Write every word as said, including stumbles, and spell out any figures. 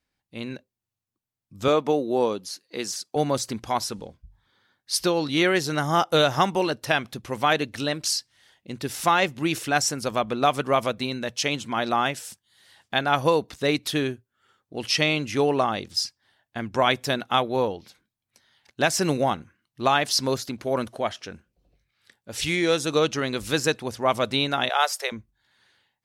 in verbal words is almost impossible. Still, here is an, a humble attempt to provide a glimpse into five brief lessons of our beloved Rav Adin that changed my life, and I hope they too will change your lives and brighten our world. Lesson one, life's most important question. A few years ago, during a visit with Rav Adin, I asked him,